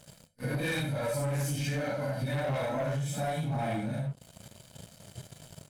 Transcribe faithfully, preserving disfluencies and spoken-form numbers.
A sua S G, agora a gente está em maio, né?